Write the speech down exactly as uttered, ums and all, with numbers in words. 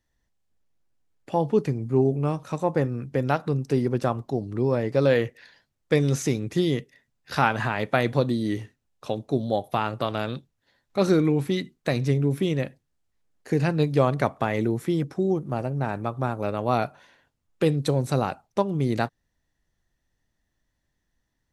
พอพูดถึงบรูคเนาะเขาก็เป็นเป็นนักดนตรีประจำกลุ่มด้วยก็เลยเป็นสิ่งที่ขาดหายไปพอดีของกลุ่มหมวกฟางตอนนั้นก็คือลูฟี่แต่จริงๆลูฟี่เนี่ยคือถ้านึกย้อนกลับไปลูฟี่พูดมาตั้งนานมากๆแล้วนะว่าเป็นโจรสลัดต้องมีนัก